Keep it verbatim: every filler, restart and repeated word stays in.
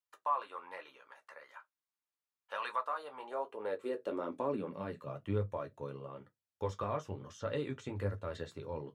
paljon neliömetrejä. He olivat aiemmin joutuneet viettämään paljon aikaa työpaikoillaan, koska asunnossa ei yksinkertaisesti ollut